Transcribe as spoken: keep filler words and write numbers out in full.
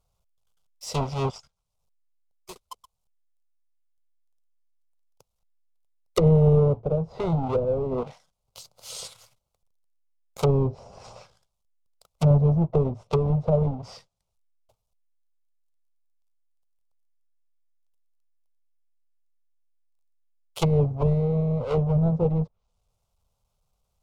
Sí, sí. Eh, otra sí, a ver, pues no sé si te viste Vis a Vis. Que es de, es una serie